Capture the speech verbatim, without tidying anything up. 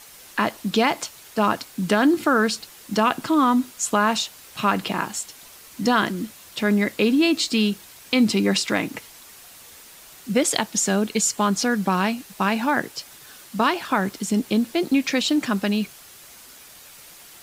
at get.donefirst.com slash podcast. Done. Turn your A D H D into your strength. This episode is sponsored by ByHeart. ByHeart is an infant nutrition company